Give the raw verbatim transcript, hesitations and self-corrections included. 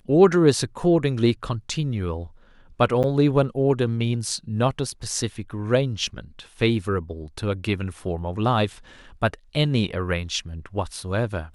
Order is accordingly continual, but only when order means not a specific arrangement favorable to a given form of life, but any arrangement whatsoever.